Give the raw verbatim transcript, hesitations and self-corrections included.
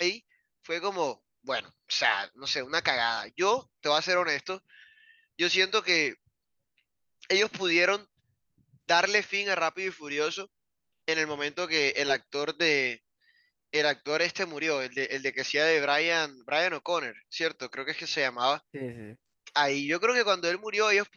ahí fue como, bueno, o sea, no sé, una cagada. Yo, te voy a ser honesto, yo siento que ellos pudieron darle fin a Rápido y Furioso en el momento que el actor de, el actor este murió, el de, el de que hacía de Brian, Brian O'Connor, ¿cierto? Creo que es que se llamaba. Sí, sí. Ahí yo creo que cuando él murió, ellos